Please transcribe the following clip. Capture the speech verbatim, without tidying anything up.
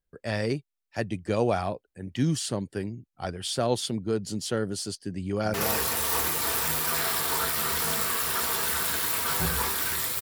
A, had to go out and do something, either sell some goods and services to the U S